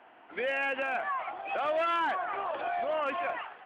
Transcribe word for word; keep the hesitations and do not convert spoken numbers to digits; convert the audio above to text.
Ведя! Давай! Ну, еще!